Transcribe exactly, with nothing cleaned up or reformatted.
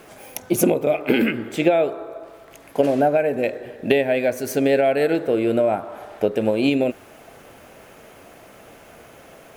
いつもとは違うこの流れで礼拝が進められるというのはとてもいいもの